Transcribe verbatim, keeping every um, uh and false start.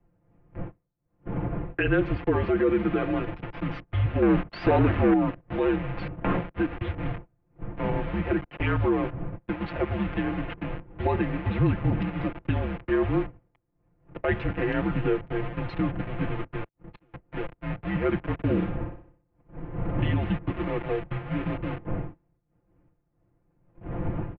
And that's as far as I got into that one. Uh, solid core lens. It, uh, we had a camera that was heavily damaged with flooding. It was really cool because it was a film camera. I took a hammer to that thing and stuff and did it again. Yeah. We had a couple field equipment on that.